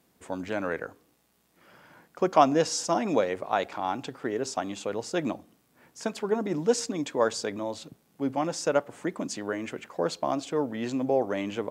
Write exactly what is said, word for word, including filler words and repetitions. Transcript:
waveform generator. Click on this sine wave icon to create a sinusoidal signal. Since we're going to be listening to our signals, we want to set up a frequency range which corresponds to a reasonable range of